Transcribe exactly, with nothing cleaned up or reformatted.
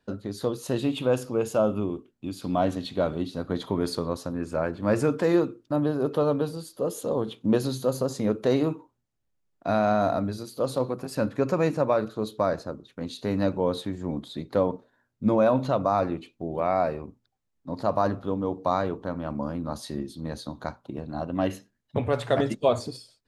Porque só- se a gente tivesse conversado isso mais antigamente, né, quando a gente começou a nossa amizade, mas eu tenho, na mes- eu tô na mesma situação, tipo, mesma situação assim, eu tenho a, a mesma situação acontecendo, porque eu também trabalho com seus pais, sabe? Tipo, a gente tem negócio juntos, então não é um trabalho, tipo, ah, eu não trabalho para o meu pai ou para minha mãe, nossa, eles me assinam carteira, nada, mas São praticamente sócios.